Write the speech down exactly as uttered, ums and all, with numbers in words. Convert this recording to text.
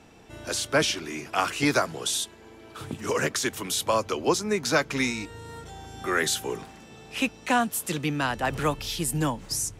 Especially Archidamos. Your exit from Sparta wasn't exactly graceful. He can't still be mad I broke his nose.